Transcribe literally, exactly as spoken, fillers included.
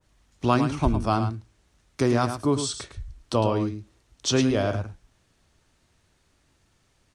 Blaen Rhonddan, Gaeafgwsg, doi, Dreier.